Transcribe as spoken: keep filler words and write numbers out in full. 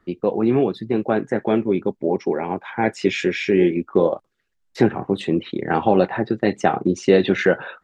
一个我，因为我最近关在关注一个博主，然后他其实是一个性少数群体，然后了他就在讲一些就是